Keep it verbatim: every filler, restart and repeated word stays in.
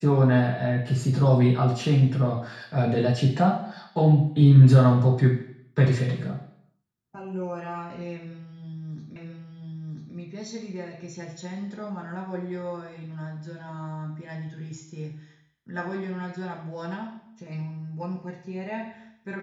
Ehm, che si trovi al centro, ehm, della città o un in zona un po' più periferica? Allora, ehm, ehm, mi piace l'idea che sia al centro, ma non la voglio in una zona piena di turisti. La voglio in una zona buona, cioè in un buon quartiere, però